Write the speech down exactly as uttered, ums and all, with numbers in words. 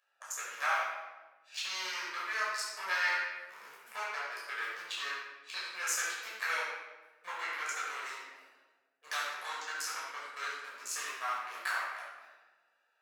wspomínám. Și vreau să spune, vorbeam despre religie și spune să știi că mă voi căsători, dar nu concep să mă căsătoresc în biserica anglicană.